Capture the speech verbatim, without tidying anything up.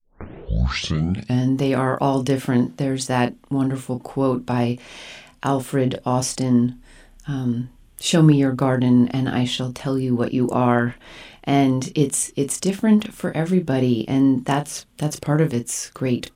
And they are all different. There's that wonderful quote by Alfred Austin, um, show me your garden and I shall tell you what you are. And it's it's different for everybody, and that's that's part of its great